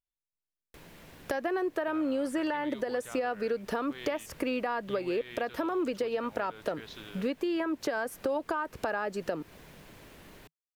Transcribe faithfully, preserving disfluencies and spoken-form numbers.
तदनन्तरं न्यूजीलैंड दलस्य विरुद्धं टेस्ट क्रीडाद्वये प्रथमं विजयं प्राप्तं, द्वितीयं च स्तोकात् पराजितम्।